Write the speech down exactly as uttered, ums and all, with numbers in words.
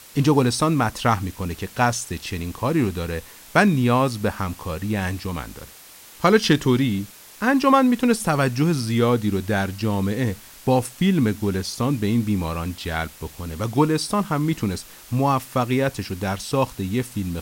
اینجا گلستان مطرح میکنه که قصد چنین کاری رو داره و نیاز به همکاری انجمن داره. حالا چطوری؟ انجمن میتونست توجه زیادی رو در جامعه با فیلم گلستان به این بیماران جلب بکنه و گلستان هم میتونست موفقیتش رو در ساخت یه فیلم